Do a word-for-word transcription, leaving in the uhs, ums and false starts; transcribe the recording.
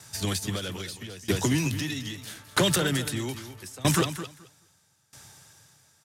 saison estivale à Bressuire, des communes déléguées. Quant à la météo, c'est simple.